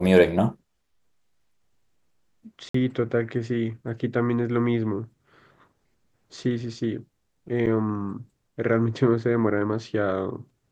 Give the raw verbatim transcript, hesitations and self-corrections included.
Murex, ¿no? Sí, total que sí. Aquí también es lo mismo. Sí, sí, sí. Em, realmente no se demora demasiado.